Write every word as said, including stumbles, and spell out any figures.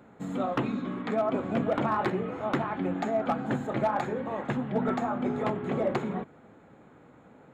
이별을 후회하듯 나는 내 방 구석가듯 추억을 담은 용기에